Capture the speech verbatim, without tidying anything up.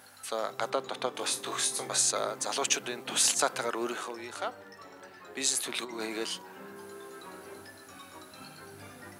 За гадаад дотоод бас төгссөн бас залуучуудын тусалцаатайгаар өөрийнхөө үеийнхаа бизнес төлөвлөгөө хийгээл